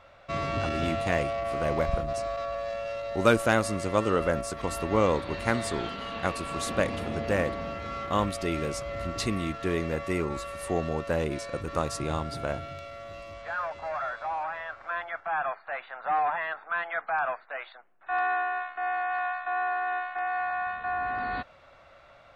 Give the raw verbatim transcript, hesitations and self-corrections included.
and the U K for their weapons. Although thousands of other events across the world were cancelled out of respect for the dead, arms dealers continued doing their deals for four more days at the Dicey Arms Fair. General quarters, all hands man your battle stations, all hands man your battle station.